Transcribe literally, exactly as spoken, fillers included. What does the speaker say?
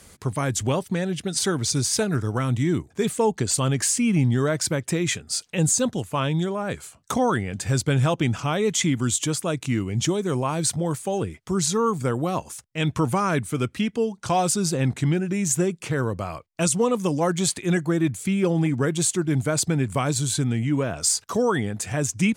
provides wealth management services centered around you. They focus on exceeding your expectations and simplifying your life. Corient has been helping high achievers just like you enjoy their lives more fully, preserve their wealth, and provide for the people, causes, and communities they care about. As one of the largest integrated fee-only registered investment advisors in the U S, Corient has deep